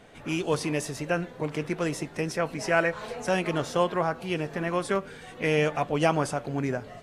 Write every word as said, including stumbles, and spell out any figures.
Y, o si necesitan cualquier tipo de asistencia oficiales, saben que nosotros aquí en este negocio eh, apoyamos a esa comunidad.